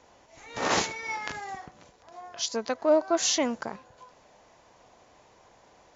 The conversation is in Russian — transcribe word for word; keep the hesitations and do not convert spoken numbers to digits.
что такое кувшинка